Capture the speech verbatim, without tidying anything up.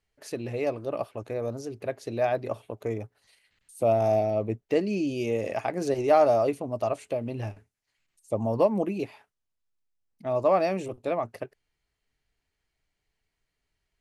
التراكس اللي هي الغير اخلاقيه، بنزل التراكس اللي هي عادي اخلاقيه. فبالتالي حاجه زي دي على ايفون ما تعرفش تعملها، فالموضوع مريح. انا طبعا يعني مش بتكلم على الكلام.